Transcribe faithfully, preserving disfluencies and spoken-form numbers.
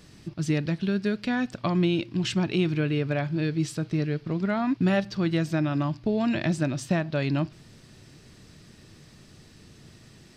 az érdeklődőket, ami most már évről évre visszatérő program, mert hogy ezen a napon, ezen a szerdai nap